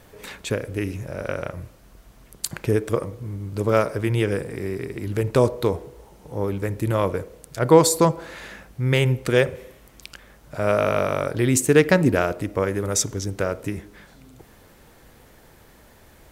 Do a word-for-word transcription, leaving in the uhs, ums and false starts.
cioè dei, eh, che dovrà avvenire eh, il ventotto o il ventinove agosto, mentre eh, le liste dei candidati poi devono essere presentati